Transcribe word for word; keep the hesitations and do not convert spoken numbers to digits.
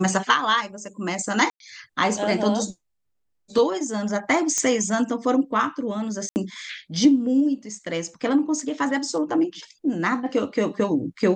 começa a falar, e você começa, né, a explorar. Então, dos Aham. dois anos até os seis anos, então foram quatro anos, assim, de muito estresse, porque ela não conseguia fazer absolutamente nada que eu, que eu, que eu, que eu